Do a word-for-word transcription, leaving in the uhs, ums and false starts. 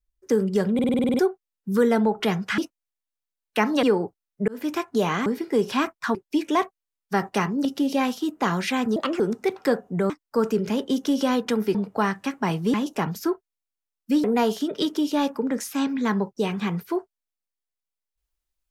tượng dẫn đến xúc vừa là một trạng thái cảm nhận dụ đối với tác giả, đối với người khác thông viết lách và cảm nhận Ikigai khi tạo ra những ảnh hưởng tích cực đối. Cô tìm thấy Ikigai trong việc qua các bài viết cảm xúc. Ví dụ này khiến Ikigai cũng được xem là một dạng hạnh phúc.